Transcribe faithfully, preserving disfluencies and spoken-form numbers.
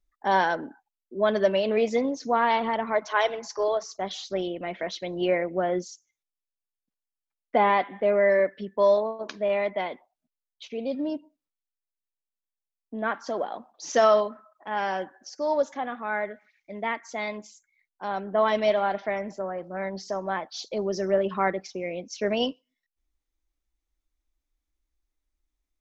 Um, one of the main reasons why I had a hard time in school, especially my freshman year, was that there were people there that treated me not so well. So uh, school was kind of hard in that sense. Um, though I made a lot of friends, though I learned so much, it was a really hard experience for me.